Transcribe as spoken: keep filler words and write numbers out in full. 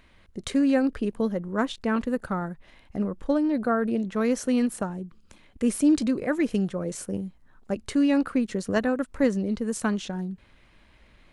The two young people had rushed down to the car and were pulling their guardian joyously inside. They seemed to do everything joyously, like two young creatures let out of prison into the sunshine.